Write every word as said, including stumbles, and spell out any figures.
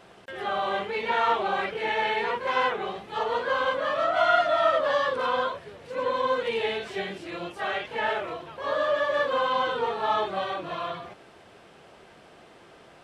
Lord, we now are gay apparel, la la la la la la la la, through the ancient Yuletide carol, la la la la la la la la.